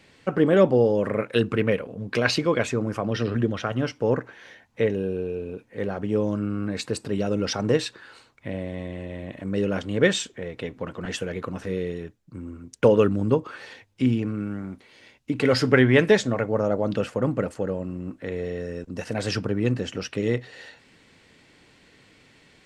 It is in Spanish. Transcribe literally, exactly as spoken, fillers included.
Primero por el primero, un clásico que ha sido muy famoso en los últimos años por el, el avión este estrellado en los Andes, eh, en medio de las nieves, eh, que pone con una historia que conoce mm, todo el mundo. Y, mm, y que los supervivientes, no recuerdo ahora cuántos fueron, pero fueron eh, decenas de supervivientes los que